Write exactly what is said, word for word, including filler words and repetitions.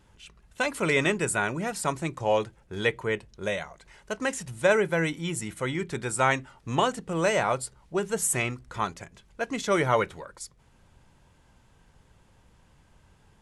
Thankfully, in InDesign, we have something called Liquid Layout. That makes it very, very easy for you to design multiple layouts with the same content. Let me show you how it works.